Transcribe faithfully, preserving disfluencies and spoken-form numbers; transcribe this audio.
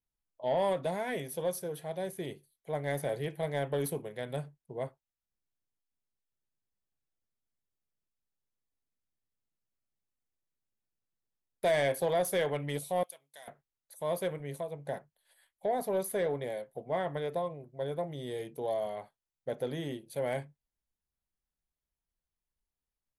อ๋อได้โซลาร์เซลล์ชาร์จได้สิพลังงานแสงอาทิตย์พลังงานบริสุทธิ์เหมือนกันนะถูกปะแต่โซลาร์เซลล์มันมีข้อจำกัดโซลาร์เซลล์มันมีข้อจำกัดเพราะว่าโซลาร์เซลล์เนี่ยผมว่ามันจะต้องมันจะต้องมีไอ้ตัวแบตเตอรี่ใช่ไหม